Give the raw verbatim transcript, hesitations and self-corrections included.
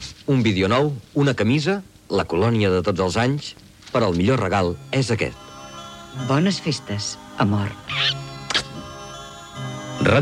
Un vídeo nou, una camisa, la colònia de tots els anys, però el millor regal és aquest. Bones festes, amor.